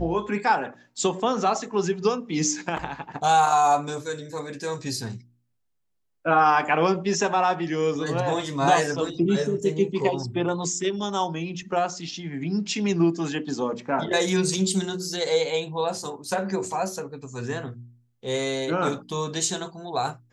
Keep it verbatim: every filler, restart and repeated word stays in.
outro. E, cara, sou fãzaço, inclusive, do One Piece. Ah, meu anime favorito é One Piece, velho. Ah, cara, One Piece é maravilhoso, É não bom é? demais, é Nossa, bom demais, triste é não ter tem que nem ficar como. esperando semanalmente pra assistir vinte minutos de episódio, E cara. aí os vinte minutos é, é- é enrolação. Sabe o que eu faço? Sabe o que eu tô fazendo? É, eu Ah, tô deixando acumular.